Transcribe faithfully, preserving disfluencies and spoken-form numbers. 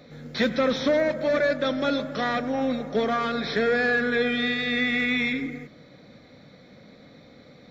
چې تر څو پورې د ملک قانون قرآن شوی نه وي